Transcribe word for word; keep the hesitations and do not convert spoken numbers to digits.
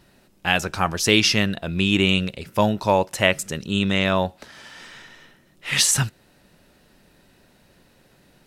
as a conversation, a meeting, a phone call, text, an email. There's some